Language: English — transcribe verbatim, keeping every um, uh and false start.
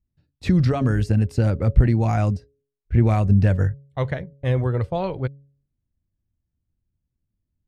two drummers, and it's a, a pretty wild, pretty wild endeavor. Okay, and we're going to follow it with